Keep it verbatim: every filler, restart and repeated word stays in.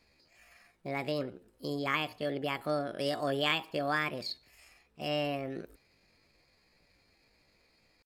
Δηλαδή η ΑΕΚ και ο Ολυμπιακό, ο η ΑΕΚ και ο Άρης ε,